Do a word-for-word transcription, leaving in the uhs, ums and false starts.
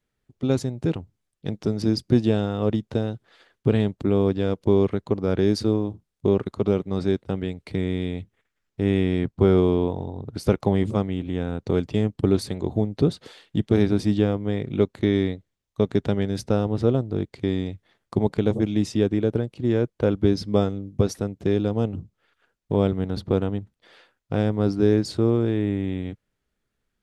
placentero. Entonces, pues ya ahorita, por ejemplo, ya puedo recordar eso, puedo recordar, no sé, también que eh, puedo estar con mi familia todo el tiempo, los tengo juntos, y pues eso sí ya me, lo que, lo que también estábamos hablando, de que como que la felicidad y la tranquilidad tal vez van bastante de la mano, o al menos para mí. Además de eso, eh,